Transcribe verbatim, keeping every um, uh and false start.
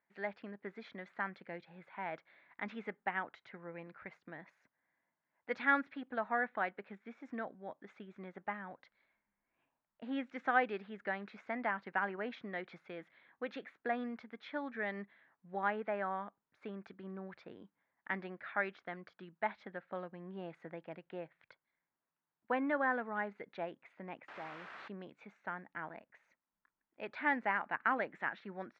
letting the position of Santa go to his head, and he's about to ruin Christmas. The townspeople are horrified because this is not what the season is about. He's decided he's going to send out evaluation notices which explain to the children why they are seen to be naughty and encourage them to do better the following year so they get a gift. When Noelle arrives at Jake's the next day, she meets his son Alex. It turns out that Alex actually wants